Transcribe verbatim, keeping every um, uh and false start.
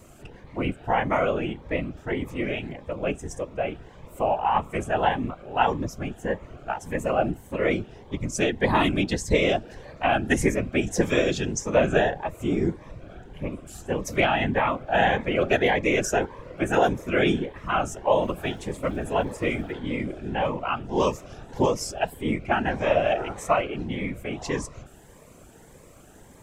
We've primarily been previewing the latest update for our VisLM loudness meter. That's VisLM three. You can see it behind me just here. Um, this is a beta version, so there's a, a few kinks still to be ironed out, uh, but you'll get the idea. So VisLM three has all the features from VisLM two that you know and love, plus a few kind of uh, exciting new features.